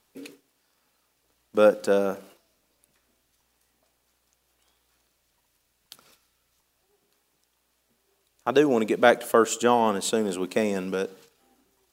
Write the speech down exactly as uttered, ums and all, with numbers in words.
But uh, I do want to get back to First John as soon as we can, but